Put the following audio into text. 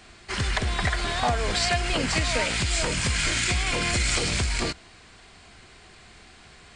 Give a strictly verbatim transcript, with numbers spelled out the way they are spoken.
泡入生命之水。